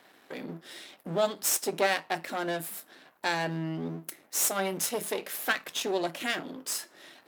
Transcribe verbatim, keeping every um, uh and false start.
room wants to get a kind of um, scientific, factual account